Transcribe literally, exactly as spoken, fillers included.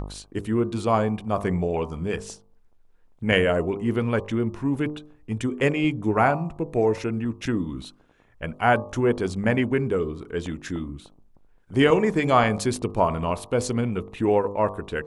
tasks if you had designed nothing more than this. Nay, I will even let you improve it into any grand proportion you choose, and add to it as many windows as you choose. The only thing I insist upon in our specimen of pure architecture